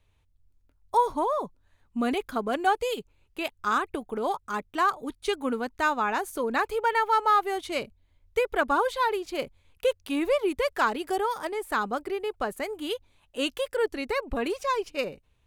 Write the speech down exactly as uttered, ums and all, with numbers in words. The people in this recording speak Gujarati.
ઓહો, મને ખબર નહોતી કે આ ટુકડો આટલા ઉચ્ચ ગુણવત્તાવાળા સોનાથી બનાવવામાં આવ્યો છે. તે પ્રભાવશાળી છે કે કેવી રીતે કારીગરો અને સામગ્રીની પસંદગી એકીકૃત રીતે ભળી જાય છે.